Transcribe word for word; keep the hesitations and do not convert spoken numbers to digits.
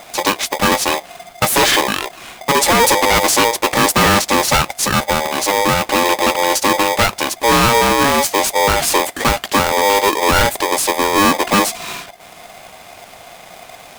to ditch the person officially. But it's hard to ever since because there are still facts and values and rapidly what needs to be practiced. But I will use this massive crackdown on the left of the civil war because